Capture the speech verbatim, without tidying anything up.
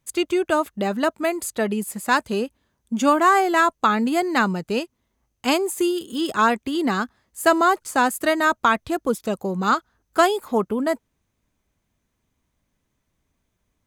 Institute of development studies સાથે જોડાયેલા પાંડિયનના મતે, એનસીઈઆરટીના સમાજશાસ્ત્રના પાઠ્યપુસ્તકોમાં કંઈ ખોટું નથી.